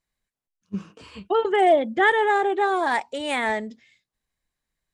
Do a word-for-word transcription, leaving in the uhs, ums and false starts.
COVID, da da da da da. And